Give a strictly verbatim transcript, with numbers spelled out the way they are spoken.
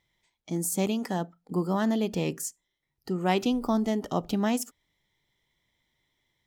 and setting up Google Analytics to writing content optimized